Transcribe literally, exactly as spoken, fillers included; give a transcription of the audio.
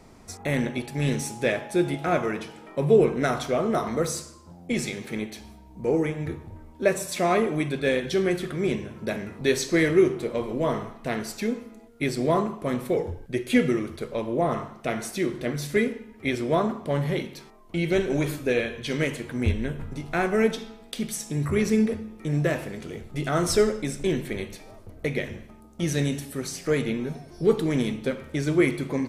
And it means that the average of all natural numbers is infinite. Boring. Let's try with the geometric mean, then. The square root of one times two is one point four. The cube root of one times two times three is one point eight. Even with the geometric mean, the average keeps increasing indefinitely. The answer is infinite. Again. Isn't it frustrating? What we need is a way to compare